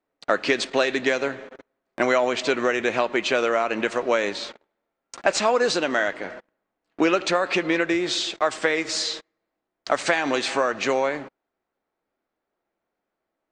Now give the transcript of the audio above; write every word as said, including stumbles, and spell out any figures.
Our kids played together, and we always stood ready to help each other out in different ways. That's how it is in America. We look to our communities, our faiths, our families for our joy.